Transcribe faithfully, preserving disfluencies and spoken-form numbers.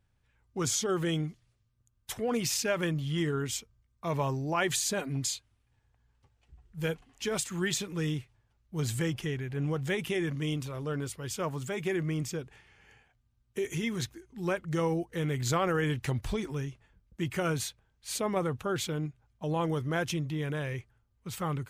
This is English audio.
was serving twenty-seven years of a life sentence that just recently was vacated. And what vacated means, and I learned this myself, was vacated means that it, he was let go and exonerated completely because some other person, along with matching D N A, was found to